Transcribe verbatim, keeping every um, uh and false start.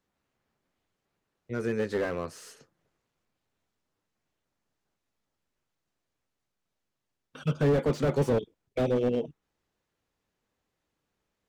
いや、全然違います。いや、こちらこそ、あの、